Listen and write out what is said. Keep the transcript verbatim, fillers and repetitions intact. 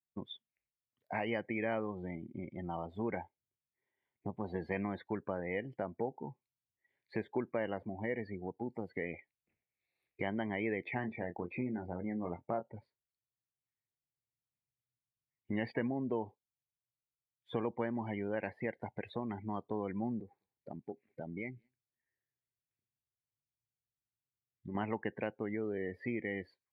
haya tirados en, en la basura. No, pues ese no es culpa de él tampoco. Ese es culpa de las mujeres hijueputas que, que andan ahí de chancha, de cochinas, abriendo las patas. En este mundo solo podemos ayudar a ciertas personas, no a todo el mundo tampoco, también. Nomás lo que trato yo de decir es,